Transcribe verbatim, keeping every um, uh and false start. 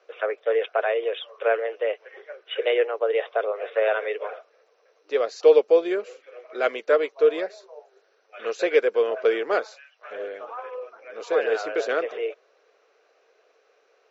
esta victoria es para ellos. Realmente sin ellos no podría estar donde estoy ahora mismo. Llevas todo podios, la mitad victorias. No sé qué te podemos pedir más. Eh, no sé, bueno, es impresionante. Sí.